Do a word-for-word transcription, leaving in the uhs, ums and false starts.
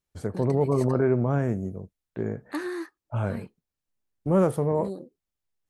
ですね。子供が生まれる前に乗って、はい。はい。まだその、うん